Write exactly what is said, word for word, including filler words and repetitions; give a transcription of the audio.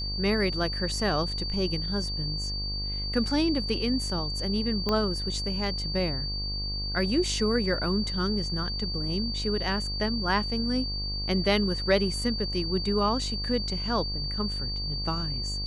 married like herself to pagan husbands, complained of the insults and even blows which they had to bear. "Are you sure your own tongue is not to blame?" she would ask them laughingly, and then with ready sympathy would do all she could to help and comfort and advise.